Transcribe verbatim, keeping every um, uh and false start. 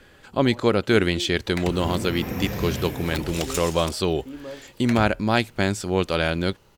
amikor a törvénysértő módon hazavitt titkos dokumentumokról van szó. Immár Mike Pence volt alelnök